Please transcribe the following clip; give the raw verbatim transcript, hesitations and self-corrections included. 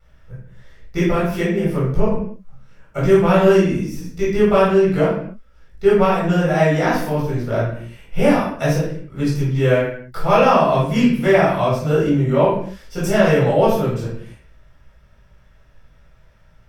Det er bare en fjende, jeg har fundet på. Og det er jo bare noget, I, det, det er jo bare noget, I gør. Det er jo bare noget, der er i jeres forestillingsverden. Her, altså, hvis det bliver koldere og vildt vejr og sådan noget i New York, så tager jeg jo oversvømmelse.